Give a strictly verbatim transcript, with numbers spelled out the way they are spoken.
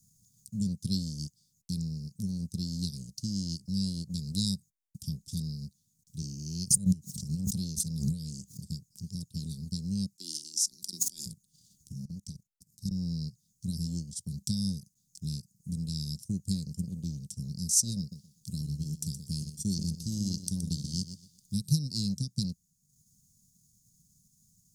วงตรีเป็นวงตรีใหญ่ที่ไม่แบ่งแยกเผ่าพันธุ์หรือระบบของดนตรีสนามไรนะครับแล้วก็ถอยหลังไปเมื่อปีสองพันแปดผมกับท่านราฮายูสปังก้าและบรรดาครูเพลงคนอื่นๆของอาเซียนเรามีโอกาสไปคุยกันที่เกาหลีและท่านเองก็เป็น